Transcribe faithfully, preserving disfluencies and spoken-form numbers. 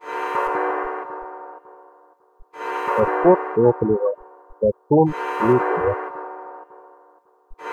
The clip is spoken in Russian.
Расход топлива, расход топлива.